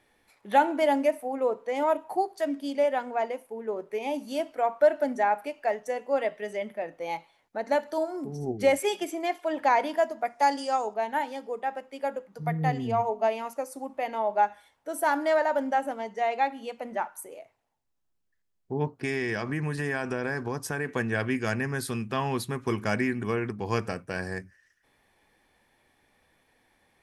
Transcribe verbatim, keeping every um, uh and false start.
रंग बिरंगे फूल होते हैं और खूब चमकीले रंग वाले फूल होते हैं, ये प्रॉपर पंजाब के कल्चर को रिप्रेजेंट करते हैं। मतलब तुम ओह! जैसे ही किसी ने फुलकारी का दुपट्टा लिया होगा ना, या गोटा पत्ती का दुप- दुपट्टा लिया हुँ। होगा, या उसका सूट पहना होगा, तो सामने वाला बंदा समझ जाएगा कि ये पंजाब से है। ओके, अभी मुझे याद आ रहा है, बहुत सारे पंजाबी गाने मैं सुनता हूँ, उसमें फुलकारी वर्ड बहुत आता है।